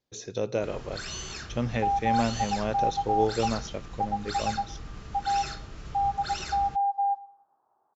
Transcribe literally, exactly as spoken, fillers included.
صدا درآورد، چون حرفه من حمایت از حقوق مصرف کنندگان است.